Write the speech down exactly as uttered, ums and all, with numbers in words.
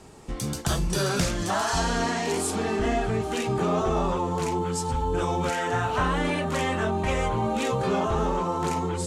Under the lights when everything goes, nowhere to hide when I'm getting you close.